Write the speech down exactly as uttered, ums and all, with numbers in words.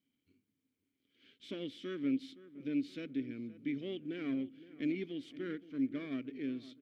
Saul's servants then said to him, "Behold now, an evil spirit from God is